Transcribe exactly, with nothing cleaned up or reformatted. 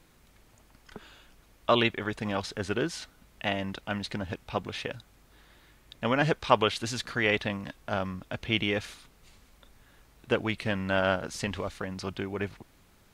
I'll leave everything else as it is, and I'm just going to hit publish here. Now when I hit publish, this is creating um, a P D F that we can uh, send to our friends or do whatever